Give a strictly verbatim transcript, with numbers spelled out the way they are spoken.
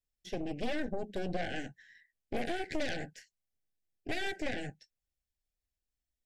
שמגיע הוא תודעה. לאט לאט, לאט לאט.